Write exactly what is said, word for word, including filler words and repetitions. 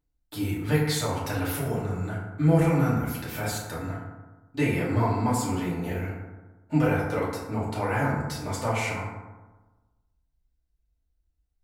G väcks av telefonen morgonen efter festen. Det är mamma som ringer. Hon berättar att något har hänt Nastasja.